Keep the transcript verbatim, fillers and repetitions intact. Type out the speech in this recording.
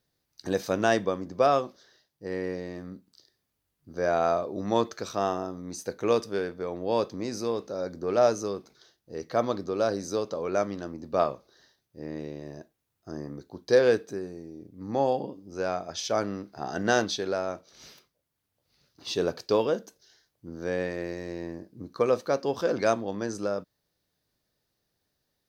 לפניי במדבר, והאומות ככה מסתכלות ואומרות, מי זאת הגדולה הזאת, כמה גדולה היא זאת העולה מן המדבר. מקוטרת מור, זה העשן, הענן של, ה, של הקטורת, ומכל אבקת רוכל גם רומז לה